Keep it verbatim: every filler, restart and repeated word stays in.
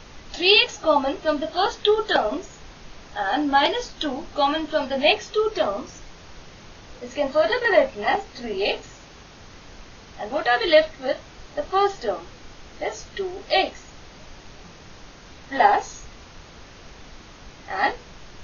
three x common from the first two terms and minus two common from the next two terms, this can further be written as three x. And what are we left with? The first term, that is two x plus, and